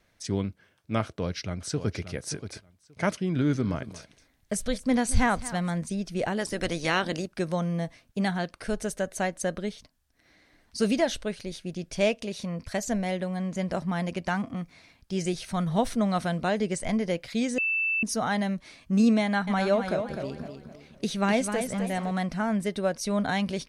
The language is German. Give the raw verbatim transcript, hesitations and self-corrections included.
nach Deutschland zurückgekehrt sind. Katrin Löwe meint: Es bricht mir das Herz, wenn man sieht, wie alles über die Jahre Liebgewonnene innerhalb kürzester Zeit zerbricht. So widersprüchlich wie die täglichen Pressemeldungen sind auch meine Gedanken, die sich von Hoffnung auf ein baldiges Ende der Krise zu einem nie mehr nach Mallorca bewegen. Ich weiß, dass in der momentanen Situation eigentlich